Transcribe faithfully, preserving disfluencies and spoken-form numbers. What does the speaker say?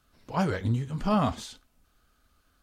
I reckon you can pass.